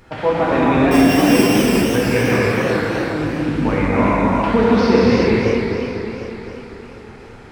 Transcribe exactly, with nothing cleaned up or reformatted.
La forma de eliminar el bueno, pues no sé.